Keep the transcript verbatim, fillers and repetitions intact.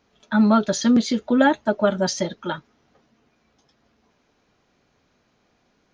amb volta semicircular de quart de cercle.